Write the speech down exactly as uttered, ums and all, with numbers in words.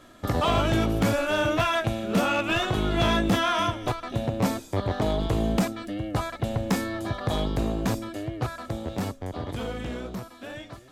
Are you feeling like loving right now? Do you think